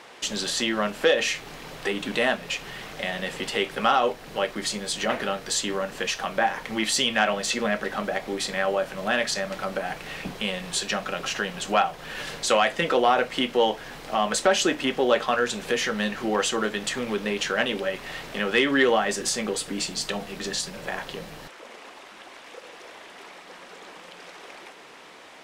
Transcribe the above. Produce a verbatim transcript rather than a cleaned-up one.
As a sea-run fish, they do damage. And if you take them out, like we've seen this Junkadunk, the sea-run fish come back. And we've seen not only sea lamprey come back, but we've seen alewife and Atlantic salmon come back in Junkadunk stream as well. So I think a lot of people, um, especially people like hunters and fishermen who are sort of in tune with nature anyway, you know, they realize that single species don't exist in a vacuum.